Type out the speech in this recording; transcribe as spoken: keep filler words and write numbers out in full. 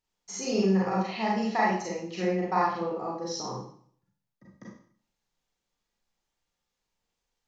Scene of heavy fighting during the Battle of the Somme.